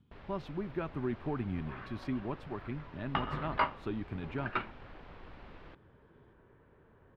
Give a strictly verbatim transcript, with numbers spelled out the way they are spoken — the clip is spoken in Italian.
Plus, we've got the reporting you need to see what's working and what's not, so you can adjust.